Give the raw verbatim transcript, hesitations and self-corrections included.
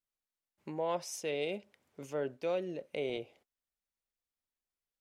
Más é, bhur dul é.